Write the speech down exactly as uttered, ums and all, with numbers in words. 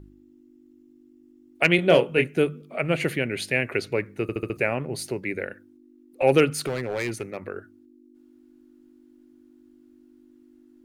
I mean, no, like the I'm not sure if you understand, Chris. But like the, the the down will still be there. All that's going away is the number.